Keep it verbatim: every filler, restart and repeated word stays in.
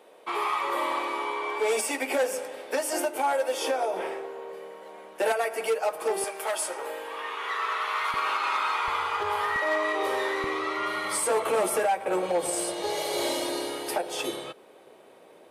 Yeah, you see, because this is the part of the show that I like to get up close and personal. So close that I could almost touch you.